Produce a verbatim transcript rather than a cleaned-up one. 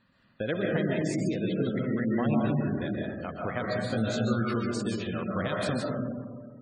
That every time they see it, it's going to remind them that uh, perhaps it's been a spiritual decision, or perhaps some